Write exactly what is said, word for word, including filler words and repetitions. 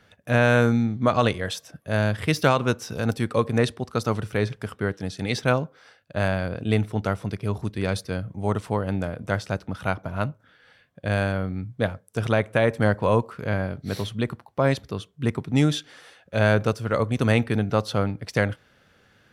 Um, maar allereerst, uh, gisteren hadden we het uh, natuurlijk ook in deze podcast over de vreselijke gebeurtenissen in Israël. Uh, Lynn vond daar vond ik heel goed de juiste woorden voor en uh, daar sluit ik me graag bij aan. Um, ja, tegelijkertijd merken we ook uh, met onze blik op campagnes, met onze blik op het nieuws, uh, dat we er ook niet omheen kunnen dat zo'n externe